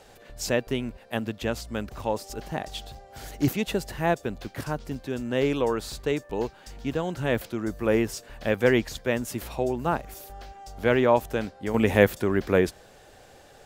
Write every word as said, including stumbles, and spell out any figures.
setting and adjustment costs attached. If you just happen to cut into a nail or a staple, you don't have to replace a very expensive whole knife. Very often you only have to replace